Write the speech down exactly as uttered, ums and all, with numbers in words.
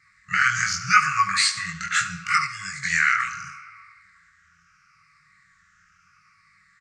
Man has never understood the true power of the atom.